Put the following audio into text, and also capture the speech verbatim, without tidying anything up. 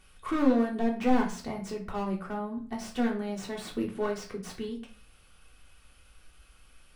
"Cruel and unjust," answered Polychrome, as sternly as her sweet voice could speak.